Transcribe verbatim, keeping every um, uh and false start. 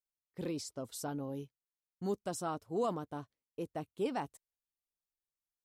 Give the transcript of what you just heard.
Kristoff sanoi, mutta saat huomata, että kevät